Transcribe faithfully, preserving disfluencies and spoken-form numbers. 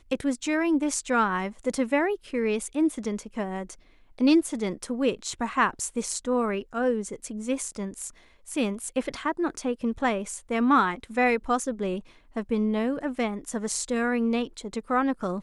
It was during this drive that a very curious incident occurred, an incident to which perhaps this story owes its existence, since if it had not taken place, there might, very possibly, have been no events of a stirring nature to chronicle.